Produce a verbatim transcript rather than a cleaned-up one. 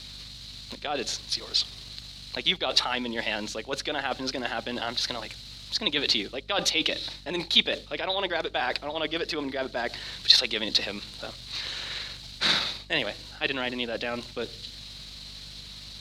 God, it's, it's yours. Like, you've got time in your hands. Like, what's going to happen is going to happen. I'm just going to, like, I'm just going to give it to you. Like, God, take it, and then keep it. Like, I don't want to grab it back. I don't want to give it to him and grab it back, but just, like, giving it to him. So, anyway, I didn't write any of that down, but